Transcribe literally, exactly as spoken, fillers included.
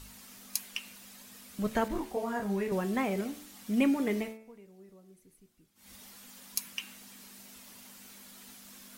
Mũtambũrũko wa rũĩ rwa Nile nĩ mũnene kũrĩ rũĩ rwa Mississippi.